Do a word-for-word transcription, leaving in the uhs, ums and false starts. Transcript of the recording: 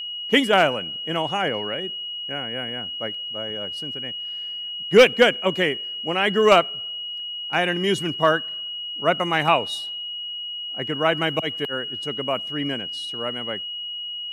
Kings Island in Ohio, right? Yeah, yeah, yeah, by, by uh, Cincinnati. Good, good. Okay, when I grew up, I had an amusement park right by my house. I could ride my bike there. It took about three minutes to ride my bike.